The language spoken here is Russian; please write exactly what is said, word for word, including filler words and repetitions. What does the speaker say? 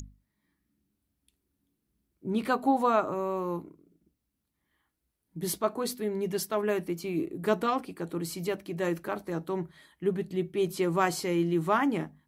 Никакого э, беспокойства им не доставляют эти гадалки, которые сидят, кидают карты о том, любит ли Петя, Вася или Ваня.